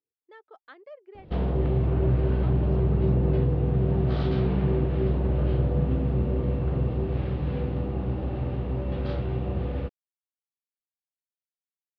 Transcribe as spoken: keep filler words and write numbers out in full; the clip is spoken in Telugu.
నాకు అండర్ గ్రాడ్యుయేట్